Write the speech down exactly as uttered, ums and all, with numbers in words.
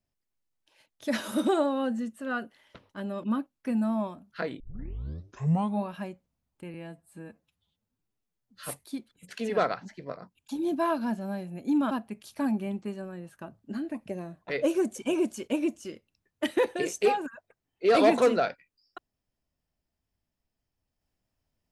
今日実はあのマックのはい。卵が入ってるやつ。は月月見バーガー、月見バーガー。月見バーガーじゃないですね。今って期間限定じゃないですか。なんだっけな。え、江口、江口、江口。知ってます？いや、わかんない。